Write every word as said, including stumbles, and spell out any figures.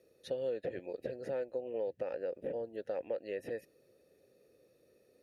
想去屯門青山公路達仁坊要搭乜嘢車？